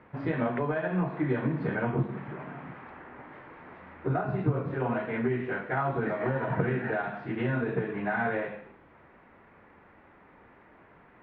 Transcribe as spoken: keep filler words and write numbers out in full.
Insieme al governo scriviamo insieme la Costituzione. La situazione che invece a causa della guerra fredda si viene a determinare